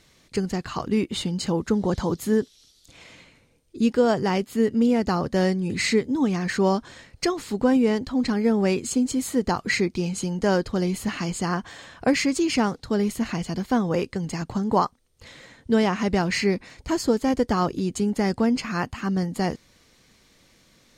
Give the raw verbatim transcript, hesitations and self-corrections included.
正在考虑寻求中国投资。一个来自米亚岛的女士诺亚说，政府官员通常认为星期四岛是典型的托雷斯海峡，而实际上托雷斯海峡的范围更加宽广。诺亚还表示，他所在的岛已经在观察他们在